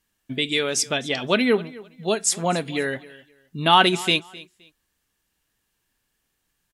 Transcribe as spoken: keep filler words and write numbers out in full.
ambiguous, but yeah, what are your, what's one of your naughty things